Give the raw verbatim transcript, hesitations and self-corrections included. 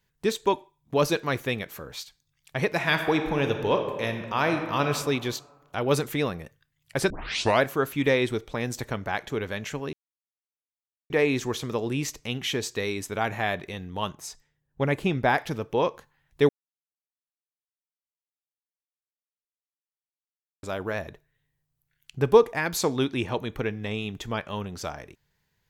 This book wasn't my thing at first. I hit the halfway point of the book, and I honestly just, I wasn't feeling it. I set aside for a few days with plans to come back to it eventually. Days were some of the least anxious days that I'd had in months. When I came back to the book, there as I read. The book absolutely helped me put a name to my own anxiety.